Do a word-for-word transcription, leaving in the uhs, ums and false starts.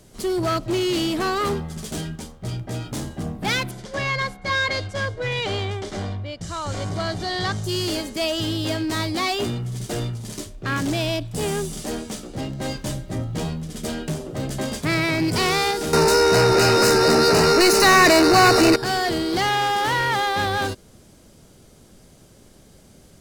To walk me home. That's when I started to grin, because it was the luckiest day of my life. I met him, and as we started walking